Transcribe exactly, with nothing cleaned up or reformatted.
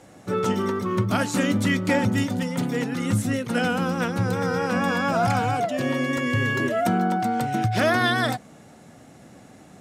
A gente quer viver felicidade.